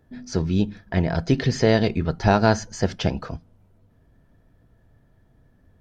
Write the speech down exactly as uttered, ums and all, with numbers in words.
sowie eine Artikelserie über Taras Schewtschenko.